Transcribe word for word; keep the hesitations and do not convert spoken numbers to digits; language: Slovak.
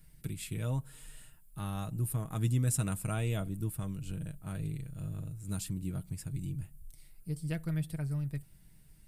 prišiel a dúfam, a vidíme sa na Fraji a dúfam, že aj s našimi divákmi sa vidíme. Ja ti ďakujem ešte raz veľmi pekne.